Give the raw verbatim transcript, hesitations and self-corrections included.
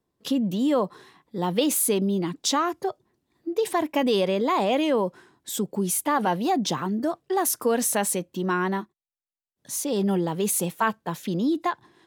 che Dio l'avesse minacciato di far cadere l'aereo su cui stava viaggiando la scorsa settimana. Se non l'avesse fatta finita,